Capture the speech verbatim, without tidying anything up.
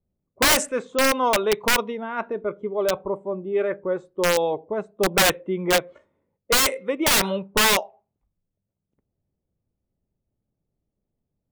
Queste sono le coordinate per chi vuole approfondire questo, questo betting e vediamo un po'